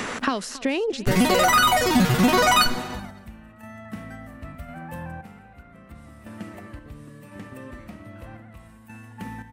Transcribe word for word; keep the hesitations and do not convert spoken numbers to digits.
How strange this is.